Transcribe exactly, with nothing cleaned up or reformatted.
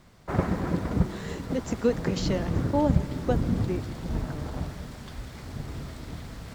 That's a good question. What what did oh my god.